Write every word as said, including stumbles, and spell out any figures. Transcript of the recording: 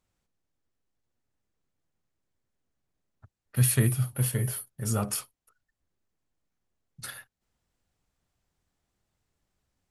Perfeito, perfeito. Exato.